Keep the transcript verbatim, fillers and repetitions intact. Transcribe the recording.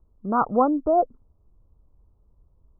Not one bit?